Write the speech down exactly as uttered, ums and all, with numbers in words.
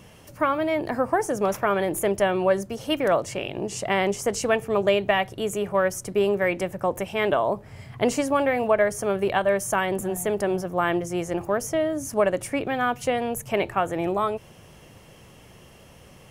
Prominent, her horse's most prominent symptom was behavioral change, and she said she went from a laid-back, easy horse to being very difficult to handle. And she's wondering, what are some of the other signs and symptoms of Lyme disease in horses? What are the treatment options? Can it cause any lung